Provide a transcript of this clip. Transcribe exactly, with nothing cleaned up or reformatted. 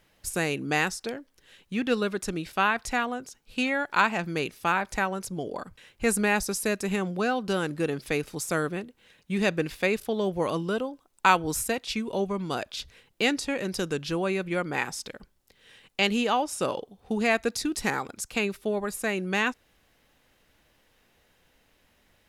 saying, Master, you delivered to me five talents. Here I have made five talents more. His master said to him, Well done, good and faithful servant. You have been faithful over a little. I will set you over much. Enter into the joy of your master. And he also, who had the two talents, came forward saying, Master,